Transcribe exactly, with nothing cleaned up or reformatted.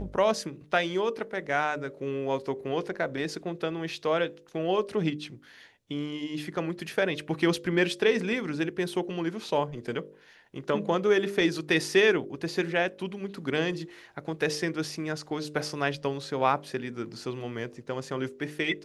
O próximo tá em outra pegada, com o autor com outra cabeça, contando uma história com outro ritmo. E fica muito diferente, porque os primeiros três livros ele pensou como um livro só, entendeu? Então, uhum. quando ele fez o terceiro, o terceiro já é tudo muito grande, acontecendo assim, as coisas, os personagens estão no seu ápice ali do- dos seus momentos. Então, assim, é um livro perfeito.